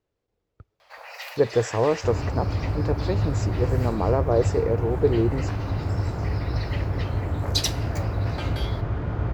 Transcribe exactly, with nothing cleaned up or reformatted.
Wird der Sauerstoff knapp, unterbrechen sie ihre normalerweise aerobe Lebensweise.